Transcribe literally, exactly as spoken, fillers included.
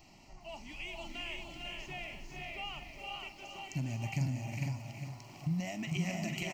Nem érdekel, nem érdekel. Nem érdekel.